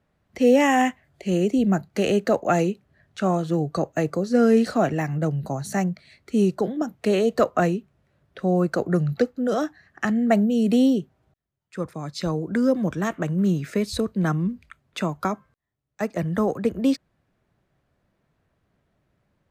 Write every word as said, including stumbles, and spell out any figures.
Thế à, thế thì mặc kệ cậu ấy. Cho dù cậu ấy có rơi khỏi làng đồng cỏ xanh thì cũng mặc kệ cậu ấy. Thôi cậu đừng tức nữa, ăn bánh mì đi. Chuột vỏ trấu đưa một lát bánh mì phết sốt nấm cho cóc. Ếch Ấn Độ định đi